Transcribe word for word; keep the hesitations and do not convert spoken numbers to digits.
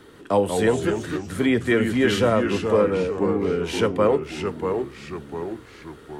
ausente, deveria ter viajado para o Japão.